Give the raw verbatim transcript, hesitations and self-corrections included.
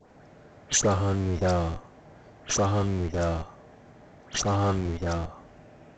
축하합니다. 축하합니다. 축하합니다.